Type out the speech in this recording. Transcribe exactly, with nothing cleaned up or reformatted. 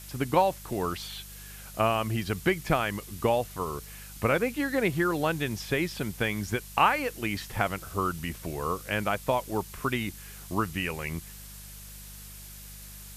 to the golf course. Um, he's a big-time golfer. But I think you're going to hear London say some things that I at least haven't heard before, and I thought were pretty revealing.